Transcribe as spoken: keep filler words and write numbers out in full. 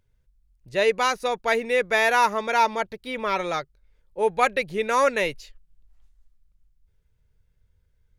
जयबासँ पहिने बैरा हमरा मटकी मारलक। ओ बड्ड घिनौन अछि।